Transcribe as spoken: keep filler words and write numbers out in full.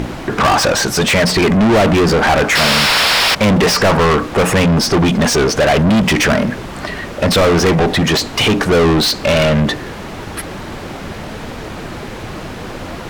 your process. It's a chance to get new ideas of how to train and discover the things, the weaknesses that I need to train. And so I was able to just take those and